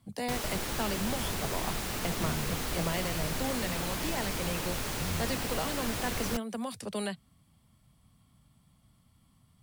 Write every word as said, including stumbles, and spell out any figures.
Mutta että tää oli mahtavaa. Että mä, ja mä edelleen tunnen ja mulla on vieläkin niinku, tää tyyppi tulee aina mun tärkeästi, on tämä mahtava tunne.